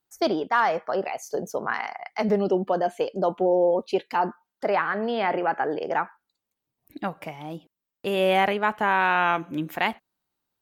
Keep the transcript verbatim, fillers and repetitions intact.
trasferita e poi il resto insomma è, è venuto un po' da sé. Dopo circa tre anni è arrivata Allegra. Ok, è arrivata in fretta?